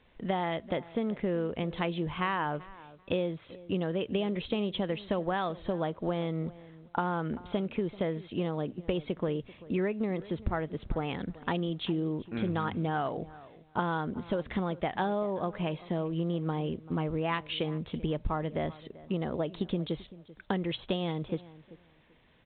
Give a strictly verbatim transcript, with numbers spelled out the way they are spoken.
that that Senku and Taiju have is, you know, they, they understand each other so well. So, like, when um, Senku says, you know, like, basically, your ignorance is part of this plan. I need you mm-hmm. to not know. Um, so it's kind of like that, oh, okay, so you need my, my reaction to be a part of this. You know, like, he can just understand his